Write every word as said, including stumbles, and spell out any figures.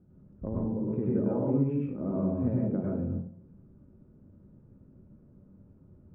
Oh, okay, the orange uh, hair guy.